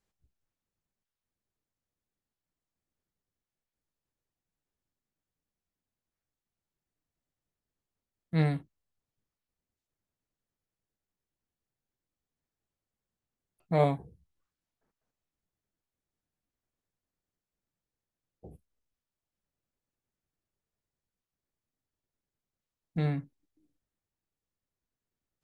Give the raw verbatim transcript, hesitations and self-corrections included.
امم. اه. امم.